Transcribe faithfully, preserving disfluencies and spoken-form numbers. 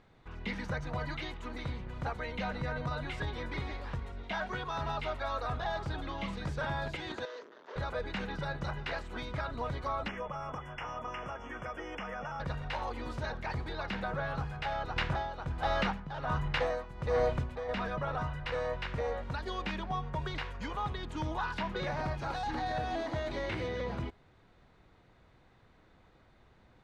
If you sexy when you give to me, I bring out the animal you sing in me. Every man has a girl that makes him lose his senses. Yeah, baby, to the center. Yes, we can only call me Obama. I'm a large, you can be my Elijah. Oh, you said, can you be like Cinderella? Ella, Ella, Ella, Ella. Hey, hey, hey, my umbrella. Hey, hey. Now you be the one for me. You don't need to ask for me. Hey, hey, hey, hey, hey.